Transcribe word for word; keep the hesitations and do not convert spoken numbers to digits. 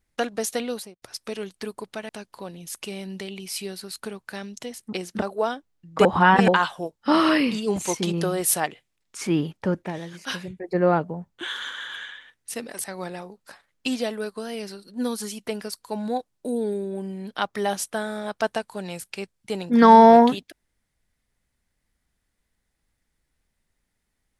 Tal vez te lo sepas, pero el truco para que tacones queden deliciosos, crocantes, es agua de Mojado. ajo Ay, y un poquito sí, de sal. sí, total, así es que siempre yo lo hago. Se me hace agua la boca. Y ya luego de eso, no sé si tengas como un aplasta patacones que tienen como un No, huequito.